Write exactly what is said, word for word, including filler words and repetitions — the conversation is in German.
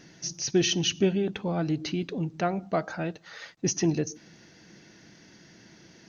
zwischen Spiritualität und Dankbarkeit ist in letzter